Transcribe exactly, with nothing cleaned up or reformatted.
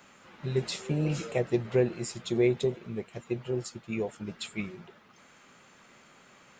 Lichfield Cathedral is situated in the cathedral city of Lichfield.